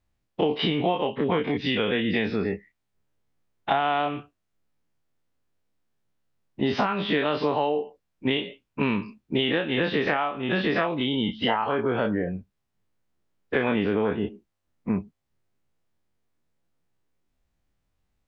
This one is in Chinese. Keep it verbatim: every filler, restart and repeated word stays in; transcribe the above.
都听过都不会不记得的一件事情。嗯，你上学的时候，你嗯，你的你的学校，你的学校离你家会不会很远？再问你这个问题，嗯。